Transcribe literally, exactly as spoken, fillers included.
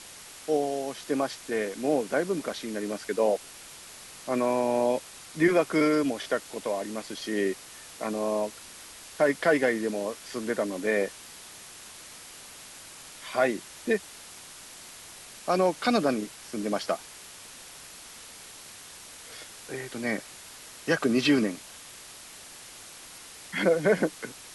をしてまして、もうだいぶ昔になりますけど、あの留学もしたことはありますし、あの海外でも住んでたので、はい。で、あの、カナダに住んでました。えっとね、約にじゅうねん。